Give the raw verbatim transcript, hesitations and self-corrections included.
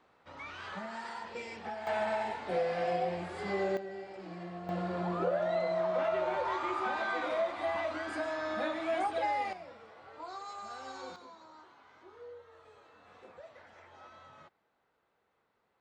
Happy birthday to you. Happy birthday, Jason. Happy birthday.